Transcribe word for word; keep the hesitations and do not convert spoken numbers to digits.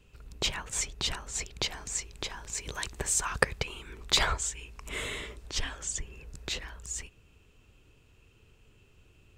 Chelsea, Chelsea, Chelsea, Chelsea, like the soccer team. Chelsea, Chelsea, Chelsea.